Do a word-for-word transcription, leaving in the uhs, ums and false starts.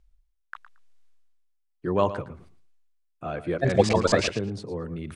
You're welcome. Uh, if you have any more questions or need